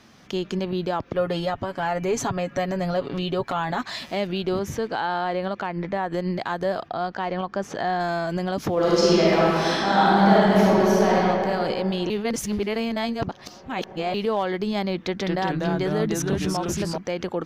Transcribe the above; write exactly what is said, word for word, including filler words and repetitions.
കേക്കിൻ്റെ video upload ചെയ്യുക. അപ്പോൾ അതേ സമയത്ത് തന്നെ നിങ്ങൾ വീഡിയോ കാണുക. വീഡിയോസ് കാര്യങ്ങളൊക്കെ കണ്ടിട്ട് അതിൻ്റെ അത് കാര്യങ്ങളൊക്കെ നിങ്ങൾ ഫോളോ ചെയ്യണം. എന്നിട്ട് ഫോട്ടോസ് കാര്യങ്ങളൊക്കെ മെയിൽ പീരീഡ് ഞാൻ വീഡിയോ ഓൾറെഡി ഞാൻ ഇട്ടിട്ടുണ്ട്. അതിൻ്റെ ഡിസ്ക്രിപ്ഷൻ ബോക്സിൽ മൊത്തമായിട്ട് കൊടുക്കും.